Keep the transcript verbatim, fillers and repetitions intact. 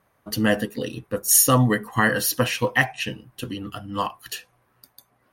automatically, but some require a special action to be unlocked.